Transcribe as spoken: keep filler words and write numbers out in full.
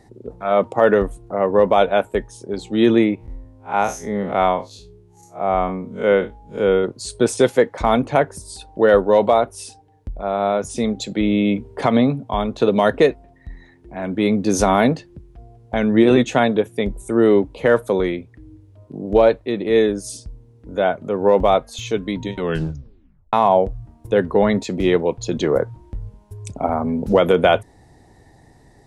uh, part of uh, robot ethics is really asking about um, the, the specific contexts where robots uh, seem to be coming onto the market and being designed, and really trying to think through carefully what it is that the robots should be doing, how they're going to be able to do it, um, whether that's